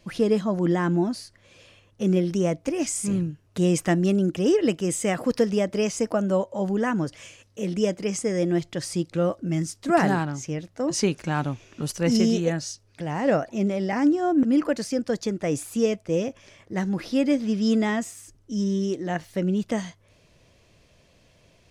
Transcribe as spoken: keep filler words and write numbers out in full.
mujeres ovulamos en el día trece, mm. que es también increíble que sea justo el día trece cuando ovulamos. El día trece de nuestro ciclo menstrual, claro. ¿cierto? Sí, claro, los trece y, días. Claro, en el año mil cuatrocientos ochenta y siete, las mujeres divinas y las feministas